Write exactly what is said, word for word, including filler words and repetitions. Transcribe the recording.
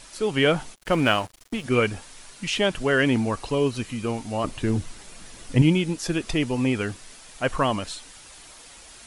Sylvia, come now, be good. You shan't wear any more clothes if you don't want to. And you needn't sit at table neither. I promise.